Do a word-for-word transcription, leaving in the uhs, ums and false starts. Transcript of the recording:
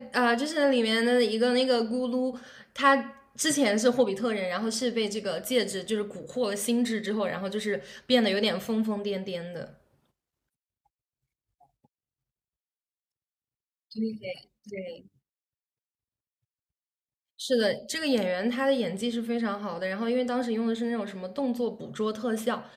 呃，就是里面的一个那个咕噜，他之前是霍比特人，然后是被这个戒指就是蛊惑了心智之后，然后就是变得有点疯疯癫癫的。对对，是的，这个演员他的演技是非常好的，然后因为当时用的是那种什么动作捕捉特效，